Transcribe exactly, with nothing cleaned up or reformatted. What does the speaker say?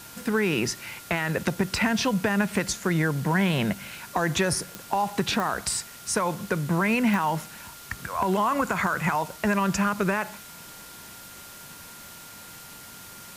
threes and the potential benefits for your brain are just off the charts. So the brain health, along with the heart health, and then on top of that,